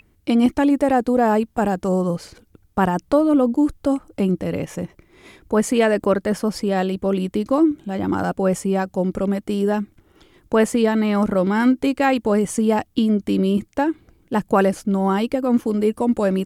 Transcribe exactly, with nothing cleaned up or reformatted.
En esta literatura hay para todos, para todos los gustos e intereses. Poesía de corte social y político, la llamada poesía comprometida, poesía neorromántica y poesía intimista, las cuales no hay que confundir con poemi-